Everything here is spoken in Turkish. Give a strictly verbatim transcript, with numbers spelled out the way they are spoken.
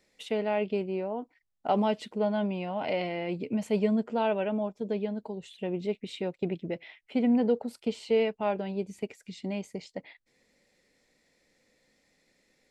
şeyler geliyor ama açıklanamıyor. Ee, y- mesela yanıklar var ama ortada yanık oluşturabilecek bir şey yok gibi gibi. Filmde dokuz kişi, pardon, yedi sekiz kişi neyse işte